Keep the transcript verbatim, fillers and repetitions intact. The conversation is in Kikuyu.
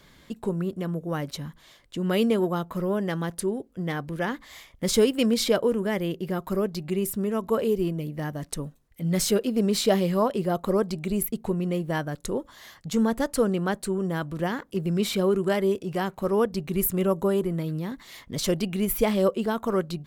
ikumi na mugwanja. Jumaine gugakorwo na matu na mbura, nacio ithimi cia urugari igakorwo degrees mirongo iri na ithathatu. Nacio ithimi cia heho igakorwo degrees ikumi na ithathatu. Jumatatu ni matu na mbura, ithimi cia urugari igakorwo degrees mirongo iri na inya, nacio degrees cia heho igakorwo